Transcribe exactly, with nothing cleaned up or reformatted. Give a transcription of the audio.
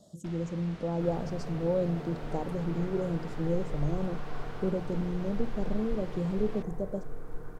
Si quiere ser un payaso, hacerlo en tus tardes libres, en tus fines de semana, pero termina tu carrera, que es algo que a ti te apasiona.